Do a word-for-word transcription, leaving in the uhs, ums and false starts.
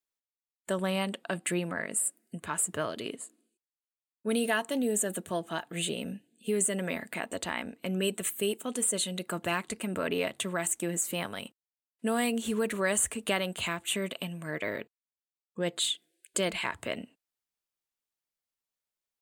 the land of dreamers and possibilities. When he got the news of the Pol Pot regime, he was in America at the time and made the fateful decision to go back to Cambodia to rescue his family, knowing he would risk getting captured and murdered, which did happen.